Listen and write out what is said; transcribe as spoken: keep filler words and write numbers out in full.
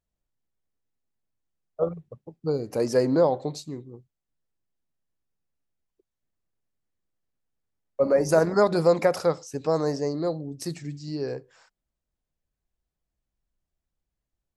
Ah ouais, par contre, ouais, t'as Alzheimer en continu, quoi. Ouais, mais Alzheimer de vingt-quatre heures, c'est pas un Alzheimer où tu sais, tu lui dis. euh,